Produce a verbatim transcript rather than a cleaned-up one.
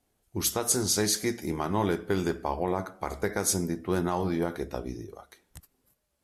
Gustatzen zaizkit Imanol Epelde Pagolak partekatzen dituen audioak eta bideoak.